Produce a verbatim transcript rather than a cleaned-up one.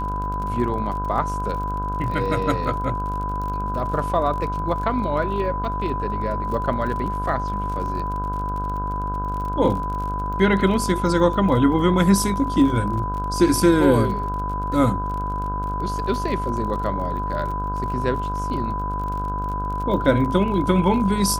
virou uma pasta, é, dá pra falar até que guacamole é patê, tá ligado? E guacamole é bem fácil de fazer. Pô, pior é que eu não sei fazer guacamole. Eu vou ver uma receita aqui, velho. Você... Cê... Ah. Eu, eu sei fazer guacamole, cara. Se quiser, eu te ensino. Pô, cara, então, então vamos ver esse